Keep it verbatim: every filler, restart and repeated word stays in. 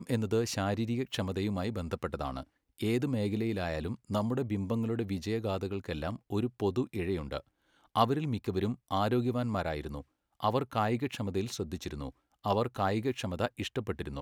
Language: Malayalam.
എന്നത് ശാരീരികക്ഷമതയുമായി ബന്ധപ്പെട്ടതാണ്, ഏത് മേഖലയിലായാലും നമ്മുടെ ബിംബങ്ങളുടെ വിജയഗാഥകൾക്കെല്ലാം ഒരു പൊതു ഇഴയുണ്ട്, അവരിൽ മിക്കവരും ആരോഗ്യവാന്മാരായിരുന്നു, അവർ കായികക്ഷമതയിൽ ശ്രദ്ധിച്ചിരുന്നു, അവർ കായികക്ഷമത ഇഷ്ടപ്പെട്ടിരുന്നു.